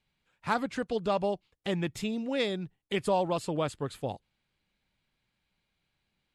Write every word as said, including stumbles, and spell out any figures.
have a triple-double, and the team win, it's all Russell Westbrook's fault.